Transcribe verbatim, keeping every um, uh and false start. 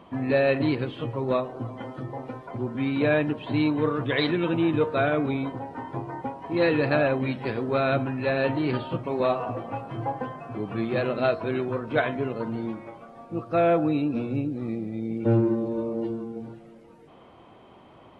لا ليه الصفوة وبيا نفسي ورجعي للغني لقاوي يا الهاوي تهوى من لا ليه الصفوة وبيا الغافل ورجع للغني لقاوي.